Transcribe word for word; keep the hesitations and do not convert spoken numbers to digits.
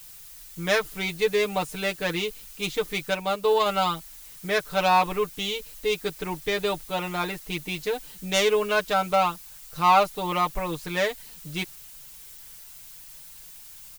में फ्रिज दे मसले करी किश फिकरमंद होआ ना आं। में खराब रुट्टी ते इक त्रुट्टे दे उपकरण आह्‌ली स्थिति च नेईं रौह्‌ना चांह्दा, खास तौरा पर उसलै जि